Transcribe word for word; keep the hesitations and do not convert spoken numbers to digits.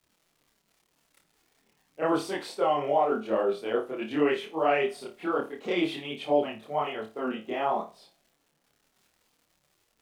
There were six stone water jars there for the Jewish rites of purification, each holding twenty or thirty gallons.